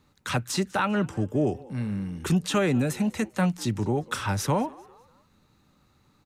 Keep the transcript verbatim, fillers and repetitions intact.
같이 땅을 보고 음. 근처에 있는 생태땅집으로 가서